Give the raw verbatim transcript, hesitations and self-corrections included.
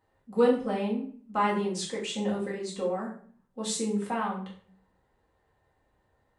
Gwynplaine, by the inscription over his door, was soon found.